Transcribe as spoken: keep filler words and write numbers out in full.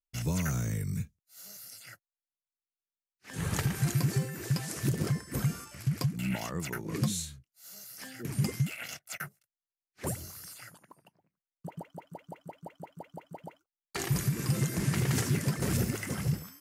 Vine. Marvelous.